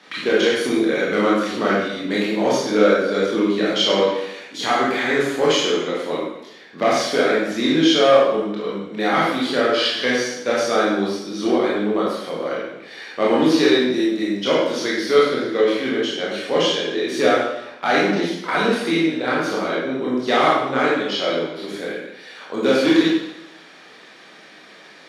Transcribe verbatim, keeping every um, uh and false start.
Peter Jackson, äh, wenn man sich mal die Making-ofs dieser, dieser Trilogie anschaut, ich habe keine Vorstellung davon, was für ein seelischer und, und nervlicher Stress das sein muss, so eine Nummer zu verwalten. Weil man muss ja den, den, den Job des Regisseurs, können sich, glaube ich, viele Menschen gar nicht vorstellen, der ist ja eigentlich alle Fäden in der Hand zu halten und Ja- und Nein-Entscheidungen zu fällen. Und das wirklich